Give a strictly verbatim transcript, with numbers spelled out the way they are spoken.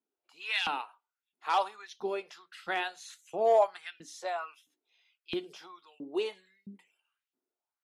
idea how he was going to transform himself into the wind